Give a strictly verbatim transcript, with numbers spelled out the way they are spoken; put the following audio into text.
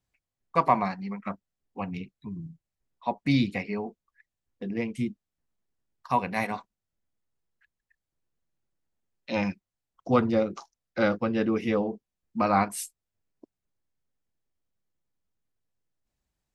ก็ประมาณนี้มั้งครับวันนี้อืมฮอปปี้กับเฮลเป็นเรื่องที่เข้ากันได้เนาะเออควรจะเออควรจะดูเฮลบาลานซ์